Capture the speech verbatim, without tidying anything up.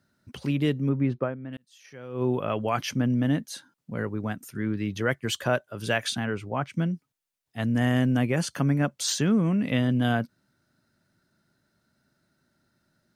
completed Movies by Minutes show, uh, Watchmen Minute, where we went through the director's cut of Zack Snyder's Watchmen. And then I guess coming up soon in uh,